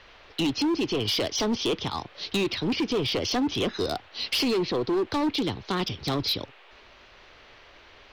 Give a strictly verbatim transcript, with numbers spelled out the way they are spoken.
与经济建设相协调，与城市建设相结合，适应首都高质量发展要求。